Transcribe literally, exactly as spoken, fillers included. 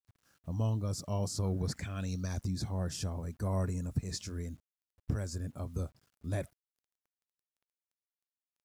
Among us also was Connie Matthews Harshaw, a guardian of history and president of the Let